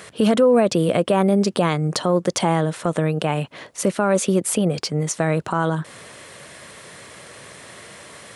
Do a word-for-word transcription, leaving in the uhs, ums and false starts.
He had already again and again told the tale of Fotheringay, so far as he had seen it in this very parlour.